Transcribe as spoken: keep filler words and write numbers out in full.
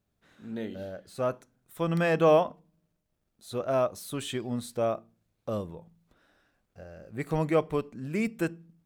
Nej. Eh, så att från och med idag så är sushi onsdag över. Eh, vi kommer gå på ett litet